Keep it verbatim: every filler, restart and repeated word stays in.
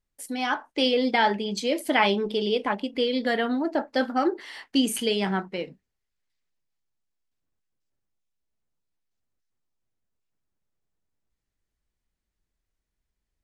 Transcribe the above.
इसमें आप तेल डाल दीजिए फ्राइंग के लिए, ताकि तेल गर्म हो तब तक हम पीस ले यहाँ पे।